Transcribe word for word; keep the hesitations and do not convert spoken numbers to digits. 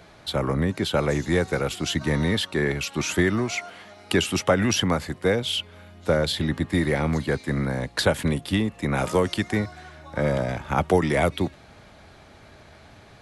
Θεσσαλονίκης, αλλά ιδιαίτερα στους συγγενείς και στους φίλους και στους παλιούς συμμαθητές τα συλληπιτήριά μου για την ε, ξαφνική, την αδόκητη ε, απώλειά του.